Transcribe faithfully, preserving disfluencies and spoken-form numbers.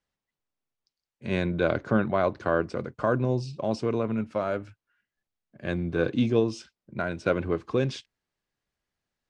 And uh, current wild cards are the Cardinals, also at eleven and five, and the Eagles, nine and seven, who have clinched.